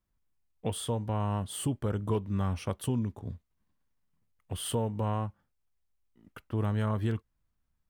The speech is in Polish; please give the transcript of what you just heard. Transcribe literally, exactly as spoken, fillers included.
osoba super godna szacunku, osoba, która miała wielką